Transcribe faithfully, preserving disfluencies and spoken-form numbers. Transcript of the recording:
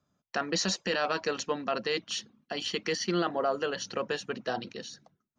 També s'esperava que els bombardeigs aixequessin la moral de les tropes britàniques.